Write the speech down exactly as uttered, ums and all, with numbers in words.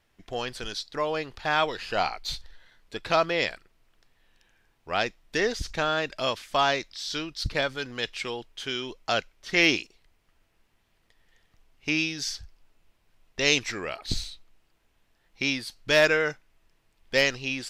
points and is throwing power shots to come in, right? This kind of fight suits Kevin Mitchell to a T. He's dangerous. He's better than he's